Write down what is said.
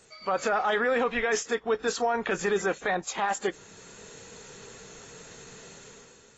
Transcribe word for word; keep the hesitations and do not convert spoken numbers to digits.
But uh, I really hope you guys stick with this one, because it is a fantastic